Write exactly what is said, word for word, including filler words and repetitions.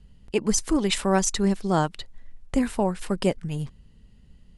It was foolish for us to have loved, therefore forget me.